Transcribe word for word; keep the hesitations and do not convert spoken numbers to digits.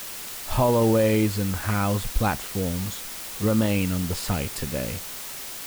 Hallways and house platforms remain on the site today.